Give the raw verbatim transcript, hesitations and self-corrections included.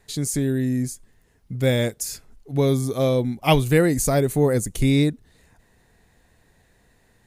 series that was um I was very excited for as a kid.